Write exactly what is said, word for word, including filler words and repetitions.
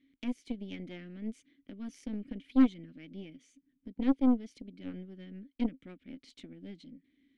As to the endowments, there was some confusion of ideas, but nothing was to be done with them inappropriate to religion.